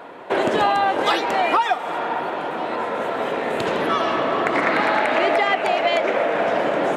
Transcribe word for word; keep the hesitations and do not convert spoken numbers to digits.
Good job, David. Higher. Good job, David.